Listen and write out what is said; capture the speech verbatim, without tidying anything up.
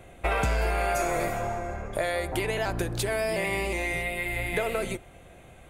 Hey, get it out the drain. Don't know you.